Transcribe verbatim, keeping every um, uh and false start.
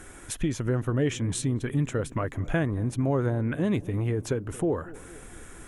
This piece of information seemed to interest my companions more than anything he had said before.